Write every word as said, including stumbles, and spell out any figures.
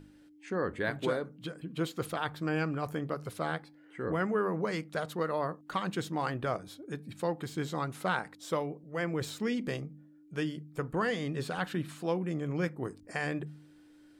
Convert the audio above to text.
Sure, Jack Webb. J- just the facts, ma'am, nothing but the facts. Sure. When we're awake, that's what our conscious mind does. It focuses on facts. So when we're sleeping, the, the brain is actually floating in liquid. And